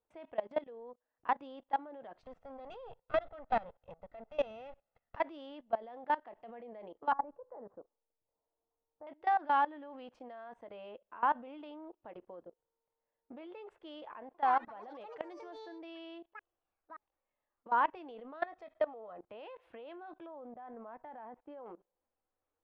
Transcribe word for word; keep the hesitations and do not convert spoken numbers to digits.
ప్రజలు అది తమను రక్షిస్తుందని అనుకుంటారు. ఎందుకంటే అది బలంగా కట్టబడిందని వారికి తెలుసు. పెద్ద గాలులు వీచినా సరే ఆ బిల్డింగ్ పడిపోదు. బిల్డింగ్స్ కి అంత బలం ఎక్కడి నుంచి వస్తుంది? వాటి నిర్మాణ చట్టము అంటే ఫ్రేమ్వర్క్ లో ఉందా అన్నమాట రహస్యం.